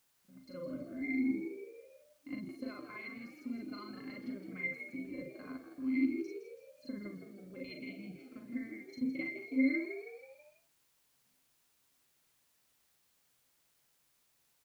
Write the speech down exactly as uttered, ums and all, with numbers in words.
delivery. And so I just was on the edge of my seat at that point, sort of waiting for her to get here.